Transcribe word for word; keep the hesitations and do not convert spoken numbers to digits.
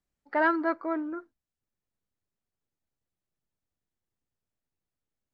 الكلام ده كله.